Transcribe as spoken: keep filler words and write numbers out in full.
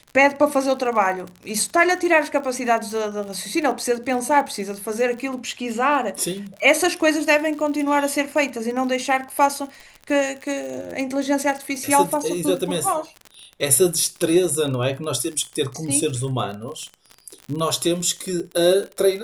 pede para fazer o trabalho. Isso está-lhe a tirar as capacidades de, de raciocínio. Ele precisa de pensar, precisa de fazer aquilo, pesquisar. Sim. Essas coisas devem continuar a ser feitas e não deixar que façam que, que a inteligência artificial essa, faça tudo por nós. Essa destreza, não é? Que nós temos que ter como Sim. seres humanos, nós temos que a treinar.